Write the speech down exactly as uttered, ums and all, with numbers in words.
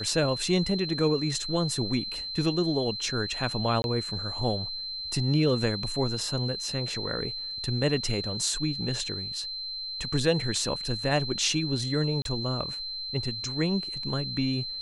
Herself, she intended to go at least once a week to the little old church half a mile away from her home, to kneel there before the sunlit sanctuary, to meditate on sweet mysteries, to present herself to that which she was yearning to love, and to drink, it might be,